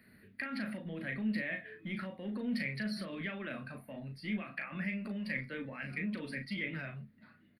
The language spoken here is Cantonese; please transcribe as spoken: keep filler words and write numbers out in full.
監察服務提供者以確保工程質素優良及防止或減輕工程對環境造成之影響。